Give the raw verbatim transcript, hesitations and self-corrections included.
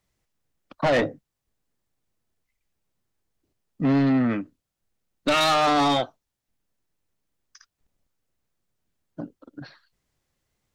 はい。うーん。ああ、